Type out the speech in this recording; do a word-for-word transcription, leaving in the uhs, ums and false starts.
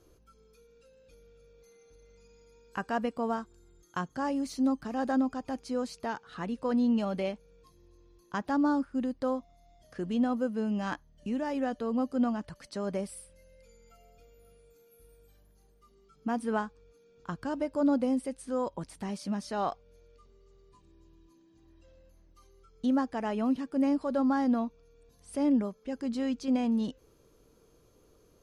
赤べこは赤い牛の体の形をした張り子人形で、頭を振ると首の部分がゆらゆらと動くのが特徴です。まずは赤べこの伝説をお伝えしましょう。今からよんひゃくねんほど前のせんろっぴゃくじゅういちねんに